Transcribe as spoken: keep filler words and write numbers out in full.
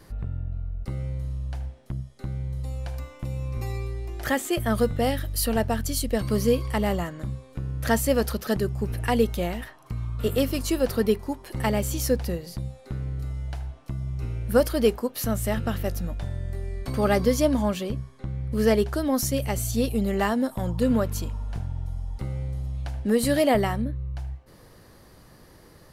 Tracez un repère sur la partie superposée à la lame. Tracez votre trait de coupe à l'équerre et effectuez votre découpe à la scie sauteuse. Votre découpe s'insère parfaitement. Pour la deuxième rangée, vous allez commencer à scier une lame en deux moitiés. Mesurez la lame